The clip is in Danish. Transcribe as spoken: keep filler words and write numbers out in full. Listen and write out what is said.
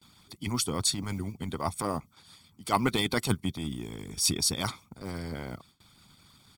endnu større tema nu, end det var før. I gamle dage, der kaldte vi det øh, C S R. Øh,